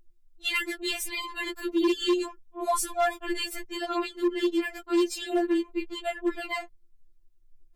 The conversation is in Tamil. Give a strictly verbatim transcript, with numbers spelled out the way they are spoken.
இரண்டு பேஸ்லைன்களுக்கு வெளியேயும் மோசமான பிரதேசத்தில் அமைந்துள்ள இரண்டு பயிற்சியாளர்களின் பெட்டிகள் உள்ளன.